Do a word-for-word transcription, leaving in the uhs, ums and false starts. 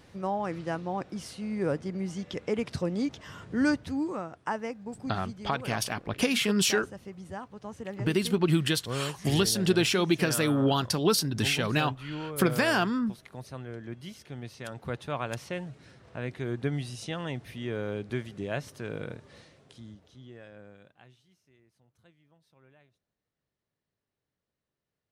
évidemment issus des musiques électroniques, le tout avec beaucoup de vidéos. Um, podcast applications, sure. But these people who just listen to the show because they want to listen to the show. Now, for them, pour ce qui concerne le, le disque, mais c'est un quatuor à la scène avec deux musiciens et puis euh, deux vidéastes euh, qui, qui euh, agissent et sont très vivants sur le live.